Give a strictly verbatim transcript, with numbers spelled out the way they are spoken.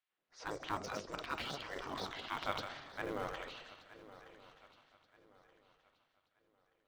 Sein Platz ist mit Wirtschaftsfried ausgestattet, wenn möglich.